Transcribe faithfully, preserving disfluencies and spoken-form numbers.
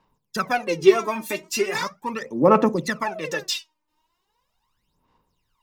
capanɗe jeegom fecce e hakkunde wonata ko capanɗe tati.